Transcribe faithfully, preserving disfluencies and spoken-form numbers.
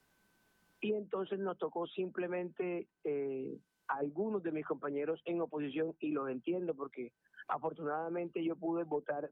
Y entonces nos tocó simplemente eh, a algunos de mis compañeros en oposición, y los entiendo porque afortunadamente yo pude votar